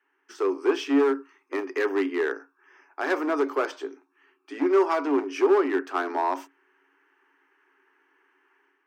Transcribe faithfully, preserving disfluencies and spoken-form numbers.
So this year and every year. I have another question. Do you know how to enjoy your time off